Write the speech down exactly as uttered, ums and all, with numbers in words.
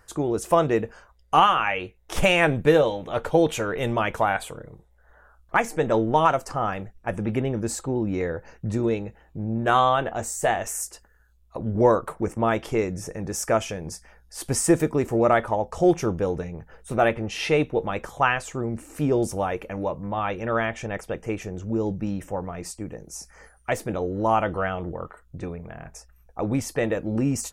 school is funded, I can build a culture in my classroom. I spend a lot of time at the beginning of the school year doing non-assessed work with my kids and discussions specifically for what I call culture building, so that I can shape what my classroom feels like and what my interaction expectations will be for my students. I spend a lot of groundwork doing that. Uh, we spend at least